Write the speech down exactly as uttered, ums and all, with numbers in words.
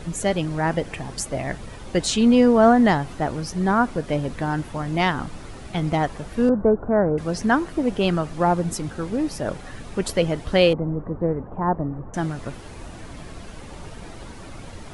and setting rabbit traps there, but she knew well enough that was not what they had gone for now, and that the food they carried was not for the game of Robinson Crusoe, which they had played in the deserted cabin the summer before.